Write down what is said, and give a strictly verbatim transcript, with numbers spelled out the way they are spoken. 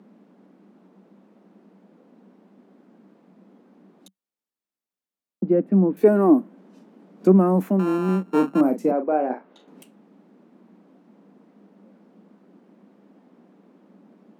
Oúnjẹ tí mo fẹ́ràn tó máa ń fún mi ní okun àti agbára.